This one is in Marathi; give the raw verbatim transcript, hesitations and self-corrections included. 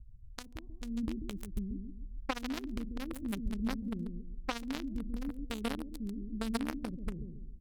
फार्मर डिफेन्स मेथडमध्ये फार्मर डिफेन्स पेरोलची गणना करतो.